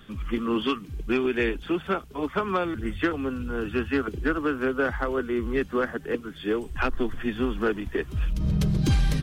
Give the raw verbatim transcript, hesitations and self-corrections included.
النزول بولاية سوسة، وثم اللي جاوا من جزيرة جربز هذا حوالي مئة واحد امس جاوا حطوا في زوج مبيتات.